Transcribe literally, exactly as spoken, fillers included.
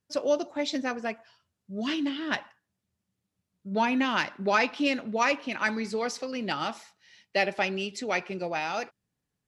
So all the questions, I was like, why not? Why not? Why can't, why can't, I'm resourceful enough that if I need to, I can go out.